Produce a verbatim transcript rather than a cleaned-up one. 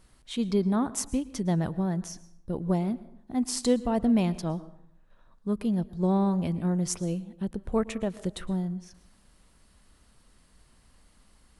She did not speak to them at once, but went and stood by the mantel, looking up long and earnestly at the portrait of the twins.